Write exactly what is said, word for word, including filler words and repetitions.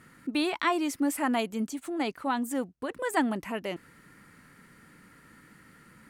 बे आइरिश मोसानाय दिन्थिफुंनायखौ आं जोबोद मोजां मोनथारदों।